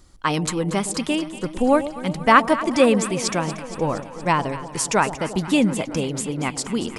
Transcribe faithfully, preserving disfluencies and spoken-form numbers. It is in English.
I am to investigate, report, and back up the Damesley strike, or rather, the strike that begins at Damesley next week.